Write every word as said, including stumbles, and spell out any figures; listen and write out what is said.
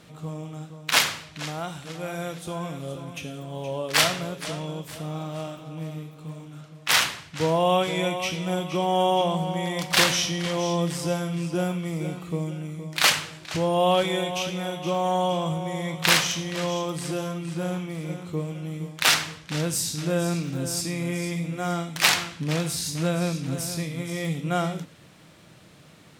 کنم محو تویم که عالم تو فرق میکنم. با یک نگاه میکشی و زنده میکنی، با یک نگاه میکشی و زنده میکنی. مثل مسیح نه، مثل مسیح نه.